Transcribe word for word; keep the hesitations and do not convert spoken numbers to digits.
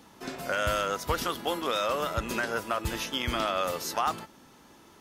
Společnost Bonduelle na dnešním svátku